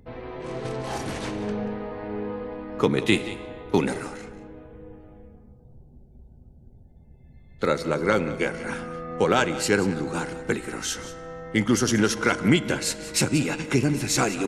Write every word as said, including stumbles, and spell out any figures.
Cometí un error. Tras la Gran Guerra, Polaris era un lugar peligroso. Incluso sin los Kragmitas, sabía que era necesario